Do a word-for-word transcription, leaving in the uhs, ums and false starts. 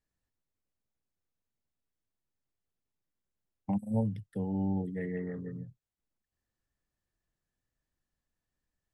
Oh gitu, ya ya ya ya ya.